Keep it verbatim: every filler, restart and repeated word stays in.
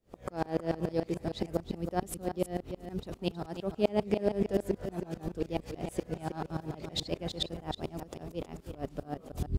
nagyobb biztonságot nyújt az, hogy nem csak néha adrok jelleggel öltözik, hanem onnan tudják leszni a, a nedvességes és a tápanyagot a virágföldből.